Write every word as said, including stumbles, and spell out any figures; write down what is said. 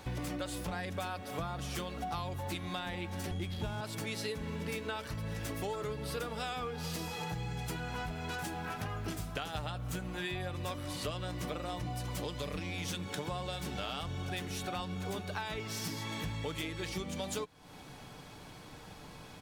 Das Freibad war schon auf im Mai. Ich saß bis in die Nacht vor unserem Haus. Da hatten wir noch Sonnenbrand und Riesenquallen an dem Strand und Eis. Und jeder Schutzmann so